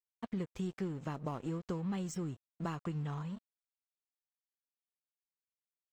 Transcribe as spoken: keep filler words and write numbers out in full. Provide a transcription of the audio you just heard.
áp lực thi cử và bỏ yếu tố may rủi, bà Quỳnh nói.